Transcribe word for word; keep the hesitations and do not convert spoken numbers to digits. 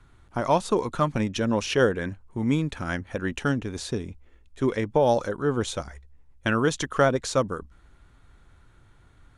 I also accompanied General Sheridan, who meantime had returned to the city, to a ball at Riverside, an aristocratic suburb.